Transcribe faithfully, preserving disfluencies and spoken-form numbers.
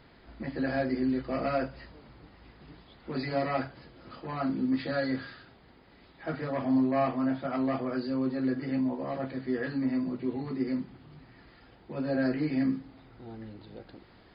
مثل هذه اللقاءات وزيارات إخوان المشايخ حفظهم الله ونفع الله عز وجل بهم وبارك في علمهم وجهودهم وذراريهم.